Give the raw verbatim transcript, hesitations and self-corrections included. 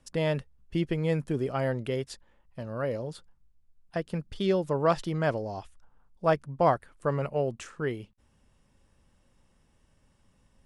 stand peeping in through the iron gates and rails, I can peel the rusty metal off, like bark from an old tree.